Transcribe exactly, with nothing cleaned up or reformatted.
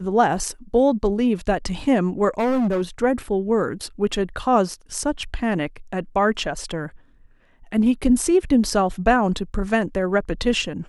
Nevertheless, Bold believed that to him were owing those dreadful words which had caused such panic at Barchester, and he conceived himself bound to prevent their repetition.